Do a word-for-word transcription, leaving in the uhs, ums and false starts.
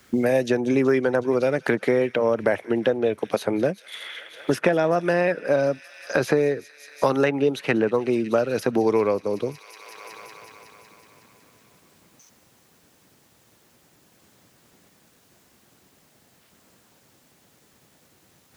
मैं जनरली वही मैंने आपको बताया ना क्रिकेट और बैडमिंटन मेरे को पसंद है। उसके अलावा मैं अ, ऐसे ऑनलाइन गेम्स खेल लेता हूँ कई बार ऐसे बोर हो रहा होता हूँ तो।